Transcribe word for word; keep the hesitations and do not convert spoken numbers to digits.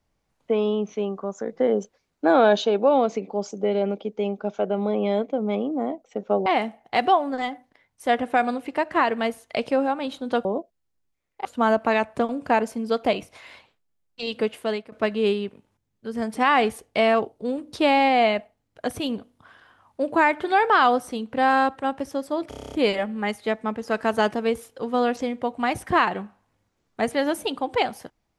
Sim, sim, com certeza. Não, eu achei bom, assim, considerando que tem o café da manhã também, né? Que você falou. É, é bom, né? De certa forma não fica caro, mas é que eu realmente não tô acostumada a pagar tão caro assim nos hotéis. E que eu te falei que eu paguei duzentos reais, é um que é, assim, um quarto normal, assim, pra, pra uma pessoa solteira. Mas já pra uma pessoa casada, talvez o valor seja um pouco mais caro. Mas mesmo assim, compensa.